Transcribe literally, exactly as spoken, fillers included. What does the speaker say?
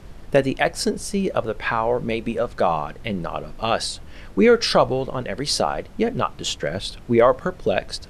that the excellency of the power may be of God and not of us. We are troubled on every side, yet not distressed. We are perplexed,